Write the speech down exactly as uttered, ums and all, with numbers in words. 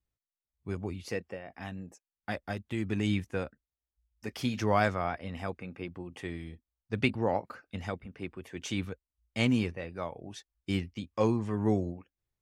with what you said there. And I, I do believe that the key driver in helping people to, the big rock in helping people to achieve any of their goals is the overall